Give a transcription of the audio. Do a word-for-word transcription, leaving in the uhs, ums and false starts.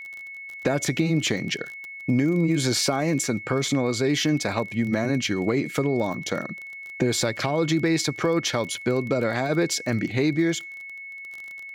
That's a game changer. Noom uses science and personalization to help you manage your weight for the long term. Their psychology-based approach helps build better habits and behaviors